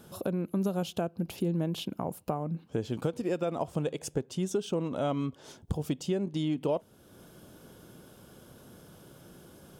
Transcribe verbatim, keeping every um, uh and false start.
in unserer Stadt mit vielen Menschen aufbauen. Sehr schön. Könntet ihr dann auch von der Expertise schon ähm, profitieren, die dort